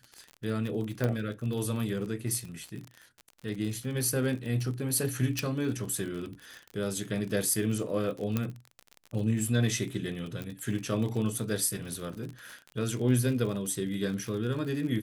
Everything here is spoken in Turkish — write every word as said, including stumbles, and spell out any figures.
Ve hani o gitar merakım da o zaman yarıda kesilmişti. Ya gençliğimde mesela ben en çok da mesela flüt çalmayı da çok seviyordum. Birazcık hani derslerimiz e, onu onun yüzünden de şekilleniyordu. Hani flüt çalma konusunda derslerimiz vardı. Birazcık o yüzden de bana bu sevgi gelmiş olabilir ama dediğim gibi